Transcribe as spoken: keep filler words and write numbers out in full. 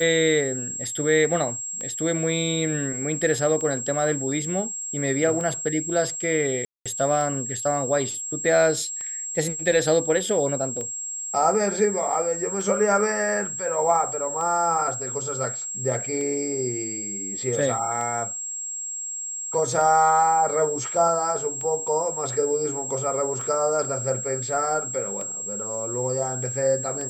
eh, estuve, bueno, estuve muy, muy interesado con el tema del budismo y me vi algunas películas que estaban, que estaban guays. ¿Tú te has, te has interesado por eso o no tanto? A ver, sí, va, a ver, yo me solía ver, pero va, pero más de cosas de, ac- de aquí, sí, o Sí, sea, cosas rebuscadas un poco, más que budismo, cosas rebuscadas de hacer pensar, pero bueno, pero luego ya empecé también